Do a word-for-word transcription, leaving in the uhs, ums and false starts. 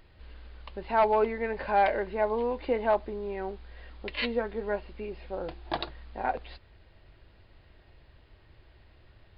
with how well you're going to cut, or if you have a little kid helping you, which these are good recipes for that.